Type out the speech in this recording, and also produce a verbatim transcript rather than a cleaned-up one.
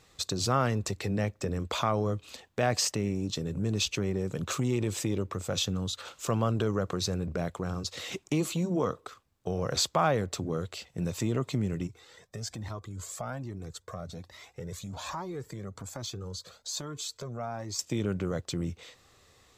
It's designed to connect and empower backstage and administrative and creative theater professionals from underrepresented backgrounds. If you work or aspire to work in the theater community, this can help you find your next project. And if you hire theater professionals, search the Rise Theater Directory